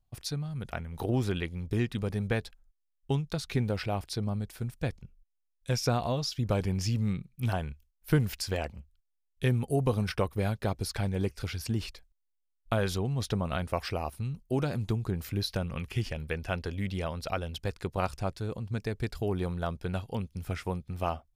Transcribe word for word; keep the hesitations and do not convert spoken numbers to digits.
Zimmer mit einem gruseligen Bild über dem Bett und das Kinderschlafzimmer mit fünf Betten. Es sah aus wie bei den sieben, nein, fünf Zwergen. Im oberen Stockwerk gab es kein elektrisches Licht. Also musste man einfach schlafen oder im Dunkeln flüstern und kichern, wenn Tante Lydia uns alle ins Bett gebracht hatte und mit der Petroleumlampe nach unten verschwunden war.